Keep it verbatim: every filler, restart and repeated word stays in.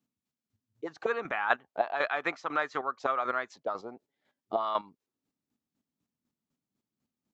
it's good and bad. I, I think some nights it works out, other nights it doesn't. Um,